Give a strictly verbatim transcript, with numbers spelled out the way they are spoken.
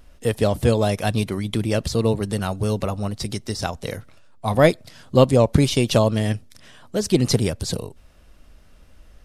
If y'all feel like I need to redo the episode over, then I will, but I wanted to get this out there. All right. Love y'all. Appreciate y'all, man. Let's get into the episode.